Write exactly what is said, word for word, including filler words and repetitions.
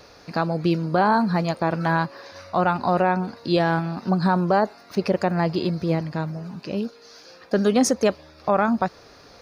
kamu bimbang hanya karena orang-orang yang menghambat, pikirkan lagi impian kamu. Oke, okay? Tentunya setiap orang pasti